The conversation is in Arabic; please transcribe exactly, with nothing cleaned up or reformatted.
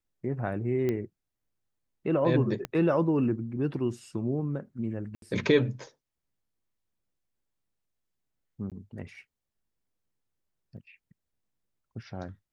كيف عليه. ايه العضو ادي. ايه العضو اللي بيطرد السموم من الجسم؟ الكبد. مم. ماشي. ماشي. خش عليا.